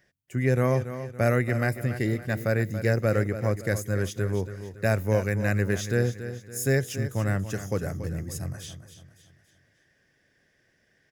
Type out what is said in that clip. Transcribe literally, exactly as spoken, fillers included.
توی راه برای متنی که یک نفر دیگر برای پادکست نوشته و در واقع ننوشته سرچ میکنم که خودم بنویسمش.